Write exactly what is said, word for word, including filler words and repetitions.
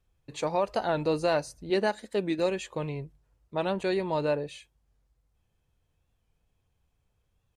چهار تا اندازه است، یه دقیقه بیدارش کنین، منم جای مادرش